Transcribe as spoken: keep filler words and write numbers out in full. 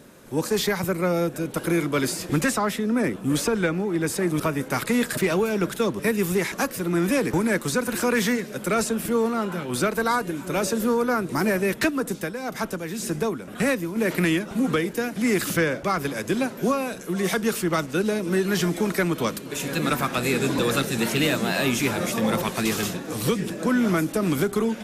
وقتاش يحضر التقرير البالستي؟ من تسعة وعشرين مايو يسلم الى السيد قاضي التحقيق في اوائل اكتوبر. هذه فضيحه. اكثر من ذلك هناك وزاره الخارجيه تراسل في هولندا، وزاره العدل تراسل في هولندا، معناها هذه قمه التلاعب حتى باجهزه الدوله. هذه هناك نيه مبيته لاخفاء بعض الادله، واللي يحب يخفي بعض الادله ما ينجم يكون كان متواطئ. باش يتم رفع قضيه ضد وزاره الداخليه، ما اي جهه باش يتم رفع قضيه ضد ضد كل من تم ذكره